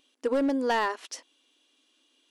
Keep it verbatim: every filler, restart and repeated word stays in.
The women laughed.